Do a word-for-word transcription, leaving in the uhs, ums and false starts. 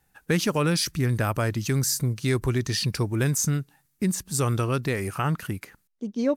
Welche Rolle spielen dabei die jüngsten geopolitischen Turbulenzen, insbesondere der Iran-Krieg? Die